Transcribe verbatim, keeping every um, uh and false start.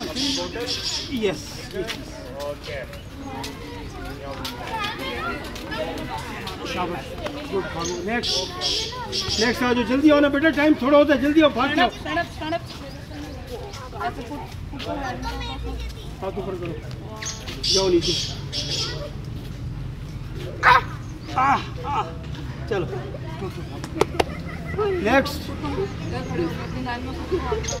Yes. Okay. शाबाश, good भागो। Next next आ जाओ, जल्दी आओ ना बेटा, टाइम थोड़ा होता है, जल्दी आओ, भाग जाओ। हाथ ऊपर करो, जाओ नीचे। चलो नेक्स्ट।